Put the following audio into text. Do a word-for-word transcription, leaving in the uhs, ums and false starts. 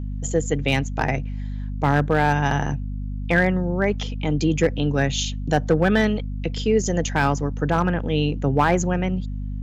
hypothesis advanced by Barbara Ehrenreich and Deidre English that the women accused in the trials were predominantly the wise women